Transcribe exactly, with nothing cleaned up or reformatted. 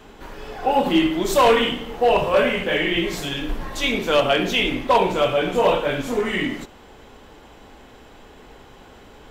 物体不受力或合力等于零时，静者恒静，动者恒坐等速率。